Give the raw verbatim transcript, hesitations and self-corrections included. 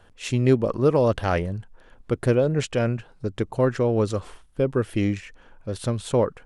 She knew but little Italian, but could understand that the cordial was a febrifuge of some sort.